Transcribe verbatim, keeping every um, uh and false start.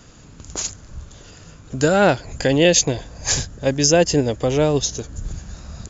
Да, конечно, обязательно, пожалуйста.